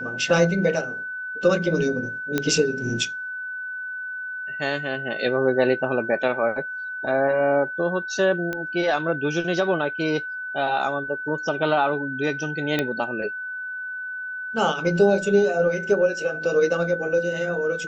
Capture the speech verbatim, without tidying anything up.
সেটা I think better হবে। তোমার কি মনে হয় বলো, তুমি কিসে যেতে চাইছো? হ্যাঁ হ্যাঁ হ্যাঁ, এভাবে গেলে তাহলে বেটার হয়। আহ, তো হচ্ছে উম, কি আমরা দুজনে যাব নাকি আহ, আমাদের ক্লোজ সার্কেলের আরো দু একজনকে নিয়ে নিবো তাহলে? না, আমি তো অ্যাকচুয়ালি রোহিতকে বলেছিলাম, তো রোহিত আমাকে বললো যে হ্যাঁ ওরও